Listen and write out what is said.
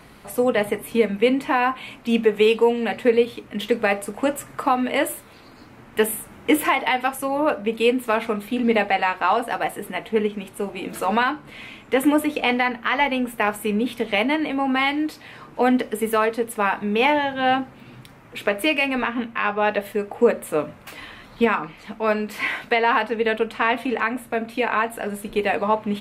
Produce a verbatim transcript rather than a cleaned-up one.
So, dass jetzt hier im Winter die Bewegung natürlich ein Stück weit zu kurz gekommen ist. Das ist halt einfach so. Wir gehen zwar schon viel mit der Bella raus, aber es ist natürlich nicht so wie im Sommer. Das muss sich ändern. Allerdings darf sie nicht rennen im Moment und sie sollte zwar mehrere Spaziergänge machen, aber dafür kurze. Ja, und Bella hatte wieder total viel Angst beim Tierarzt, also sie geht da überhaupt nicht